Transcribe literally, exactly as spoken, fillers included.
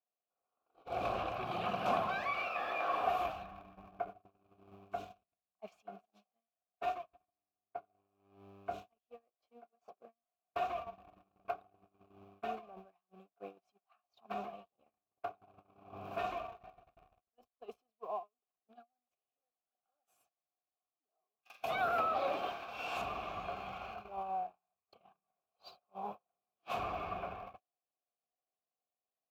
I've seen something. I hear it too, whispering. You remember how many graves you passed on the way here. This place is wrong. No one's here but us. No. More damn soul.